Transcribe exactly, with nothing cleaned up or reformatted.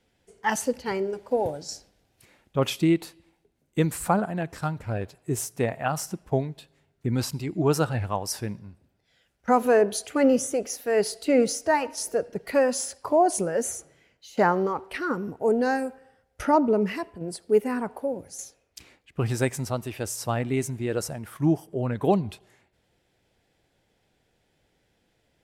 ascertain the cause. Dort steht, im Fall einer Krankheit ist der erste Punkt, wir müssen die Ursache herausfinden. Proverbs twenty-six verse two states that the curse causeless shall not come, or no problem happens without a cause. Sprüche sechsundzwanzig Vers zwei lesen wir, dass ein Fluch ohne Grund